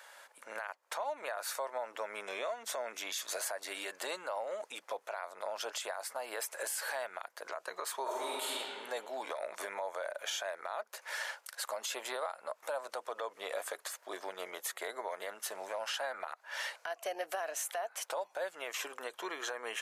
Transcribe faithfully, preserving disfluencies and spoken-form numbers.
Natomiast formą dominującą dziś, w zasadzie jedyną i poprawną, rzecz jasna, jest schemat. Dlatego słowniki negują wymowę schemat. Skąd się wzięła? No prawdopodobnie efekt wpływu niemieckiego, bo Niemcy mówią schema. A ten warsztat? To pewnie wśród niektórych rzemieślników